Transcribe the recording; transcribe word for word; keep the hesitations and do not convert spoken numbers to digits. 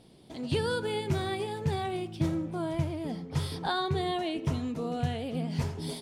And you'll be my American boy, American boy.